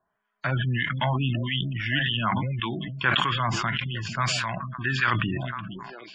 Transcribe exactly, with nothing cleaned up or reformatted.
Avenue Henri-Louis Julien Rondeau, quatre-vingt-cinq mille cinq cents Les Herbiers